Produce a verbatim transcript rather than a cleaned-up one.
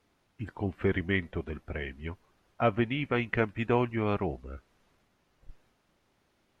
Il conferimento del premio avveniva in Campidoglio a Roma.